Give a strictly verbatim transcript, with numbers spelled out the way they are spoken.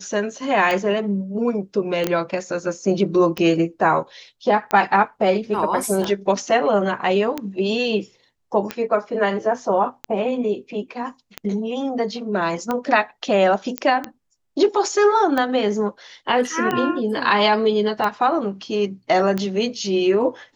oitocentos reais, ela é muito melhor que essas assim de blogueira e tal. Que a, pa- a pele fica parecendo de Nossa, porcelana. Aí eu vi como ficou a finalização. A pele fica linda demais, não craquela, fica de porcelana mesmo. Aí eu disse, menina. caraca. Aí a menina tava falando que ela dividiu.